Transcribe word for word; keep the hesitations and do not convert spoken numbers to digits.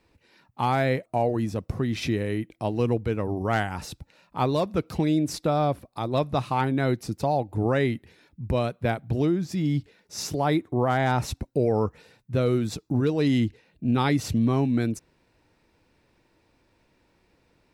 I always appreciate a little bit of rasp. I love the clean stuff. I love the high notes. It's all great, but that bluesy slight rasp or those really nice moments